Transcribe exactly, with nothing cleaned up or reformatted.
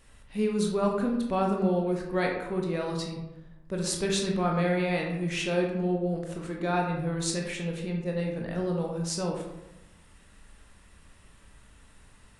He was welcomed by them all with great cordiality, but especially by Marianne, who showed more warmth of regard in her reception of him than even Eleanor herself.